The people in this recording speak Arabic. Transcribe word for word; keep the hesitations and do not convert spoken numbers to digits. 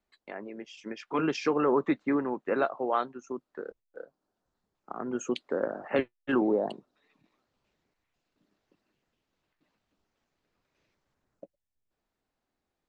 يعني مش مش كل الشغل اوتو تيون وبتاع، لا هو عنده صوت عنده صوت حلو يعني.